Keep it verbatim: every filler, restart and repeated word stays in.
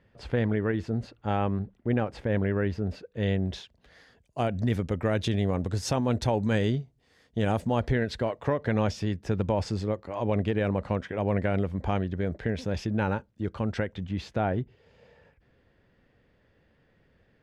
It's family reasons. Um, we know it's family reasons, and I'd never begrudge anyone, because someone told me, you know, if my parents got crook and I said to the bosses, look, I want to get out of my contract, I want to go and live in Palmy to be with my parents, and they said, no, no, you're contracted, you stay.